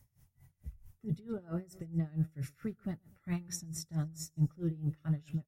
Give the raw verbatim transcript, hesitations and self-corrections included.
The duo has been known for frequent pranks and stunts, including punishment